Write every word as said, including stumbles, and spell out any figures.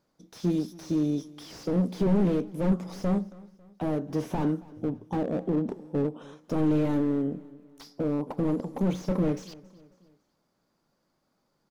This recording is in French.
qui, qui, qui, sont, qui ont les vingt pour cent euh, de femmes au, en, au, au, dans les... Euh, au, comment, comment, je sais pas comment expliquer.